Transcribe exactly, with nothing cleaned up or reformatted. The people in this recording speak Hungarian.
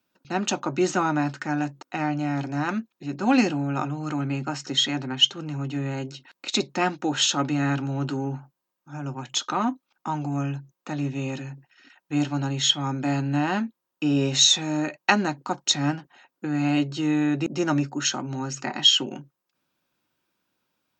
Nem csak a bizalmát kellett elnyernem, ugye Dollyról, a lóról még azt is érdemes tudni, hogy ő egy kicsit temposabb jármódú lovacska, angol telivér vérvonal is van benne, és ennek kapcsán ő egy dinamikusabb mozgású.